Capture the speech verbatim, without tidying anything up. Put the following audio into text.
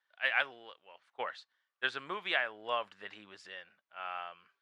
I, I well, of course. There's a movie I loved that he was in. Um,